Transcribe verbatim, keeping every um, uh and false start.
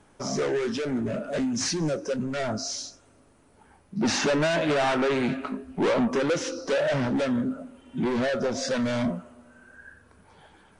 عز وجل ألسنة الناس بالثناء عليك وأنت لست أهلا لهذا الثناء.